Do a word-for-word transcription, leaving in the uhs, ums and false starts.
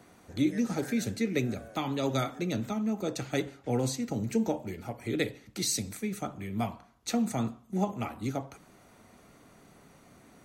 而呢個係非常之令人擔憂嘅。令人擔憂嘅就係俄羅斯同中國聯合起嚟結成非法聯盟，侵犯烏克蘭以及